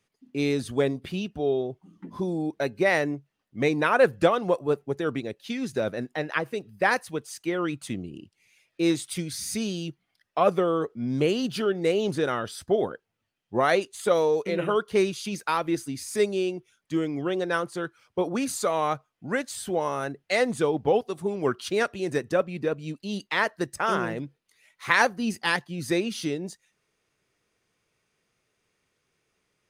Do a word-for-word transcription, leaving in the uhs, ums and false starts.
is when people who, again, may not have done what, what, what they're being accused of. And, and I think that's what's scary to me, is to see other major names in our sport, right? So in mm-hmm. her case, she's obviously singing, doing ring announcer, but we saw Rich Swann, Enzo, both of whom were champions at W W E at the time, mm-hmm. have these accusations.